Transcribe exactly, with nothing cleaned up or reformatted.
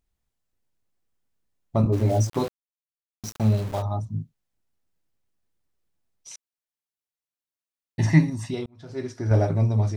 Cuando se mascota es como más... Es que sí hay muchas series que se alargan demasiado.